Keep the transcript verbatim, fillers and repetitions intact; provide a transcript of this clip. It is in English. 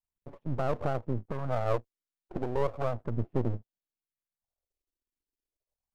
bypasses Bernau to the northwest of the city.